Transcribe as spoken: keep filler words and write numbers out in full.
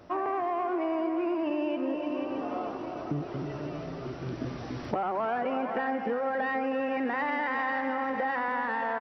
وورث سليمان